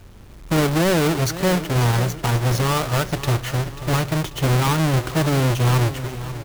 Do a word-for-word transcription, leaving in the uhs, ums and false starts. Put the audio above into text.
Uruguay is characterized by bizarre architecture likened to non-Euclidean geometry.